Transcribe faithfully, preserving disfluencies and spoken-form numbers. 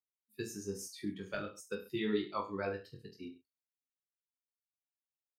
physicist who develops the theory of relativity.